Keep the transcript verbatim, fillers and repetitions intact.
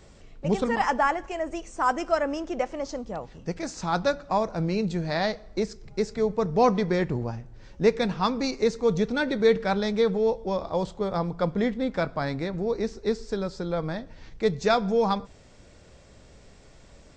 लेकिन सर अदालत के नजदीक सादिक और अमीन की डेफिनेशन क्या होगी? देखिए सादिक और अमीन जो है इस इसके ऊपर बहुत डिबेट हुआ है, लेकिन हम भी इसको जितना डिबेट कर लेंगे वो, वो उसको हम कंप्लीट नहीं कर पाएंगे। वो इस इस सिलसिले में कि जब वो हम